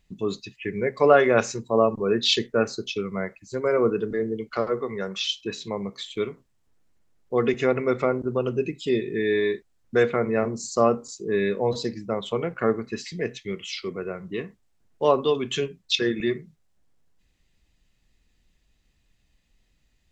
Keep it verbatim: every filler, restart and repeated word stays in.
pozitifliğimle. Kolay gelsin falan böyle çiçekler saçıyorum herkese. Merhaba dedim, benim dedim kargom gelmiş, teslim almak istiyorum. Oradaki hanımefendi bana dedi ki e, beyefendi yalnız saat e, on sekizden sonra kargo teslim etmiyoruz şubeden diye. O anda o bütün şeyliğim